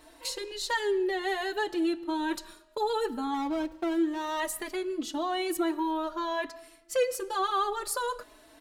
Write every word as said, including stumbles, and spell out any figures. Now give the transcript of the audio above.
shall never depart, for thou art the last that enjoys my whole heart, since thou art so